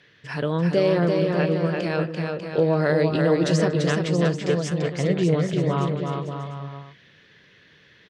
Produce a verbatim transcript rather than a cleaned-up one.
had a long day, or we had a workout, or, you know, we just have natural drips in their energy once in a while.